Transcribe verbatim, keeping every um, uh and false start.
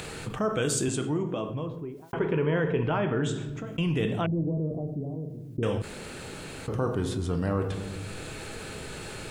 The Purpose is a group of mostly African-American divers trained in underwater archaeology skills. The Purpose is a merit